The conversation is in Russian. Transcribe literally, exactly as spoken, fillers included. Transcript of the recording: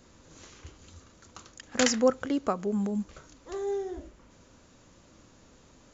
разбор клипа бум бум